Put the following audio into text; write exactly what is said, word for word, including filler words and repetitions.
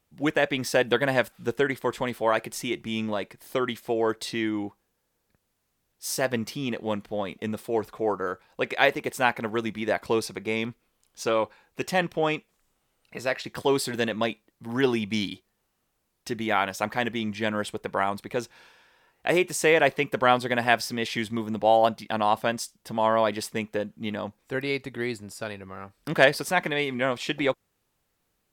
with that being said, they're going to have the thirty-four twenty-four. I could see it being like thirty-four to seventeen at one point in the fourth quarter. Like, I think it's not going to really be that close of a game. So the ten point is actually closer than it might really be, to be honest. I'm kind of being generous with the Browns because I hate to say it, I think the Browns are going to have some issues moving the ball on on offense tomorrow. I just think that, you know... thirty-eight degrees and sunny tomorrow. Okay, so it's not going to be, you know, should be okay.